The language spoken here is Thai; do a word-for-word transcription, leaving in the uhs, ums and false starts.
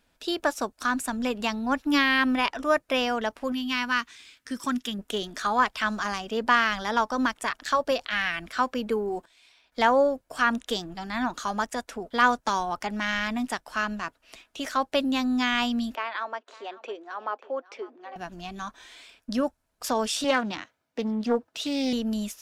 ที่ประสบความสำเร็จอย่างงดงามและรวดเร็วและพูดง่ายๆว่าคือคนเก่งๆเขาอะทำอะไรได้บ้างแล้วเราก็มักจะเข้าไปอ่านเข้าไปดูแล้วความเก่งตรงนั้นของเขามักจะถูกเล่าต่อกันมาเนื่องจากความแบบที่เขาเป็นยังไงมีการเอามาเขียนถึงเอามาพูดถึงอะไรแบบนี้เนาะยุคโซเชียลเนี่ยเป็นยุคที่มี